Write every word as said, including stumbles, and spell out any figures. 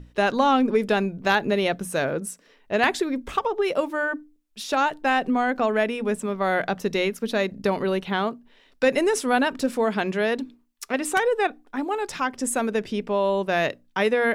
that long. We've done that many episodes. And actually, we probably overshot that mark already with some of our up-to-dates, which I don't really count. But in this run-up to four hundred, I decided that I want to talk to some of the people that either